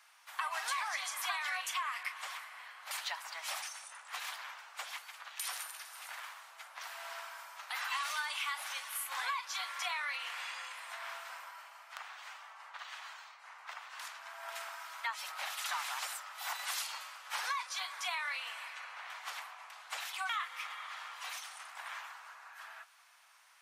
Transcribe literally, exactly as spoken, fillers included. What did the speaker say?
Our turret is under attack. Justice. An ally has been slain. Legendary. Nothing can stop us. Legendary. You're back.